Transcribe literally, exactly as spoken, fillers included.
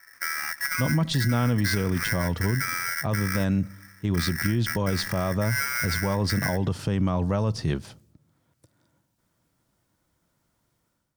Not much is known of his early childhood, other than he was abused by his father as well as an older female relative.